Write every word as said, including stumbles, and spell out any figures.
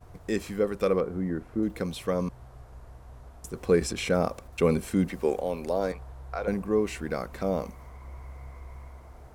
If you've ever thought about who your food comes from, it's the place to shop. Join the food people online at ungrocery dot com.